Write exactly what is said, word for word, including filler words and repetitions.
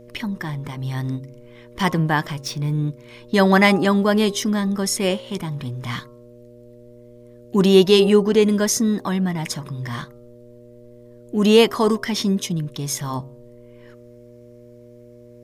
평가한다면 받은 바 가치는 영원한 영광에 중한 것에 해당된다. 우리에게 요구되는 것은 얼마나 적은가? 우리의 거룩하신 주님께서